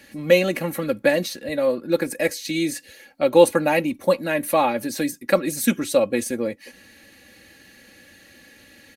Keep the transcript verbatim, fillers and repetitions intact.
mainly come from the bench. You know, look at his X G's, uh, goals per ninety, point nine five. So he's he's a super sub basically.